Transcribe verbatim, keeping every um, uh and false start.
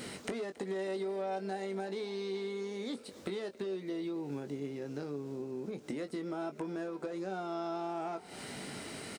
Приятелею Анна и Мари, приятелею Мария, ну, ты эти мапу meu caiga.